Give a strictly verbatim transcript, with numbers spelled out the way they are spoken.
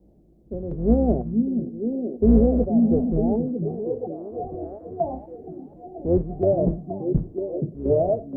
in his room. Who heard about this, huh? Where'd you go? What?